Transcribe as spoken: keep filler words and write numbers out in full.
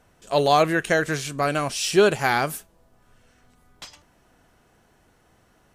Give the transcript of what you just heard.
a lot of your characters by now should have.